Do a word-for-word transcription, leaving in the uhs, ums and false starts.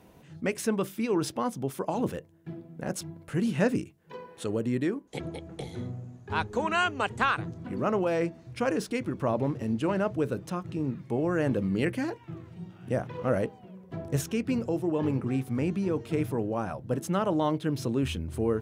Make Simba feel responsible for all of it. That's pretty heavy. So what do you do? Hakuna Matata. You run away, try to escape your problem, and join up with a talking boar and a meerkat? Yeah, all right. Escaping overwhelming grief may be okay for a while, but it's not a long-term solution for